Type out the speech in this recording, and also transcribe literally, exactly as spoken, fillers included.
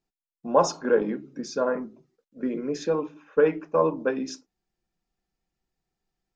Musgrave designed the initial fractal-based